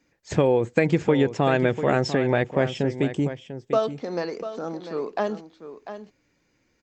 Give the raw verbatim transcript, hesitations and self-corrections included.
So thank you for your time and for answering my questions, Vicky. Welcome, Alessandro. And